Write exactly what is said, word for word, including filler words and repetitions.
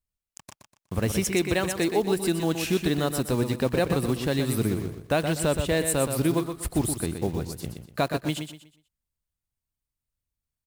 В российской Брянской области ночью тринадцатого декабря прозвучали взрывы. Также сообщается о взрывах в Курской области. Как отмечается...